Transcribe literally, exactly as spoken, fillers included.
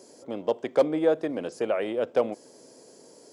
من ضبط كميات من السلع التموينية.